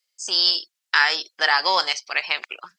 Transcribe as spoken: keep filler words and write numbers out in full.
si hay dragones, por ejemplo.